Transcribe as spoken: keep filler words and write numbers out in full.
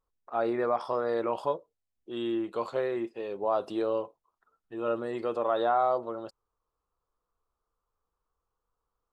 ahí debajo del ojo y coge y dice, buah, tío, he ido al médico todo rayado porque me